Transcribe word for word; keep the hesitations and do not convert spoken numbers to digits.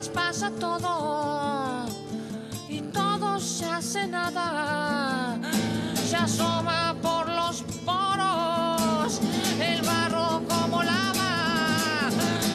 pasa todo y todo se hace nada. Se asoma por los poros el barro como lava.